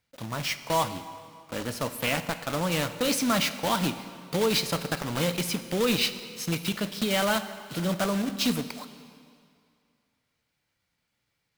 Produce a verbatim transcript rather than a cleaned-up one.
Então, mais corre. Pois essa oferta acaba amanhã. Então, esse mais corre, pois, essa oferta acaba amanhã, esse pois significa que ela, eu estou dando para ela um motivo.